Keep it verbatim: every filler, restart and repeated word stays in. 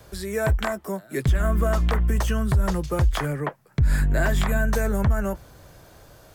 زیاد نکن یه چند وقت پیچون زن و بچه رو نشکن دل و منو